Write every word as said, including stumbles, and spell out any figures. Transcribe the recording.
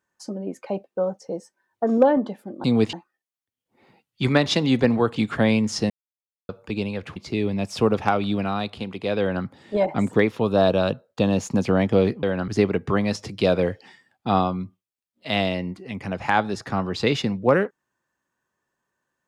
some of these capabilities and learn differently. With you mentioned you've been working Ukraine since the beginning of twenty-two, and that's sort of how you and I came together. And I'm yes. I'm grateful that uh, Dennis Nazarenko there and I was able to bring us together um, and and kind of have this conversation. What are